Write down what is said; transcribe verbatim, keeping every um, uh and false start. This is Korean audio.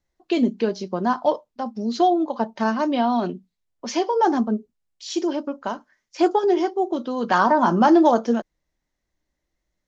게 느껴지거나, 어, 나 무서운 것 같아 하면, 어, 세 번만 한번 시도해볼까? 세 번을 해보고도 나랑 안 맞는 것 같으면